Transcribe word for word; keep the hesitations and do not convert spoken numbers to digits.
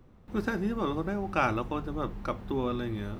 ก็แทนที่แบบเราได้โอกาสแล้วก็จะแบบกลับตัวอะไรอย่างเงี้ย